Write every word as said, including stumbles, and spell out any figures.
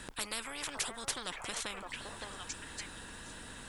I never even troubled to look the thing.